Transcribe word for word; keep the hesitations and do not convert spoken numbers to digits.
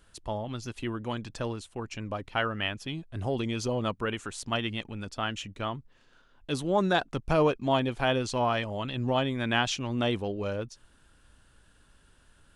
his palm as if he were going to tell his fortune by chiromancy, and holding his own up ready for smiting it when the time should come, as one that the poet might have had his eye on in writing the national naval words.